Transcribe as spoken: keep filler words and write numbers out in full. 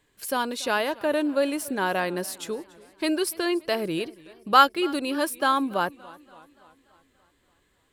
افسانہٕ شایع کرن وٲلِس ناراینس چھُ ہندوستٲنی تحریر باقی دنیاہَس تام وات۔